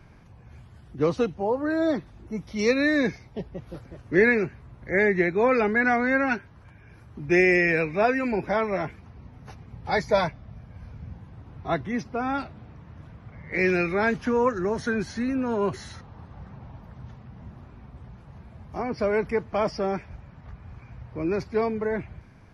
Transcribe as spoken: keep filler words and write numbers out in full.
Yo soy pobre. ¿Qué quieres? Miren, eh, llegó la mera mera de Radio Mojarra. Ahí está. Aquí está en el rancho Los Encinos. Vamos a ver qué pasa con este hombre.